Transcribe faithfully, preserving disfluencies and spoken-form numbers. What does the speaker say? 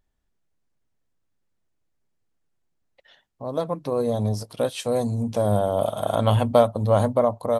والله برضو يعني ذكريات شوية إن أنت، أنا أحب كنت بحب ألعب كورة